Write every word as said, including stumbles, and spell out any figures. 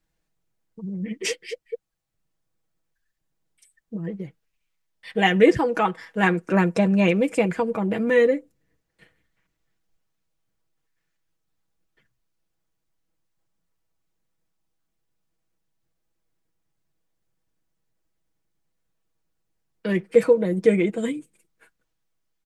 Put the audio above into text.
Bởi vậy làm riết không còn, làm làm càng ngày mới càng không còn đam mê đấy. Ừ, cái khúc này chưa nghĩ tới.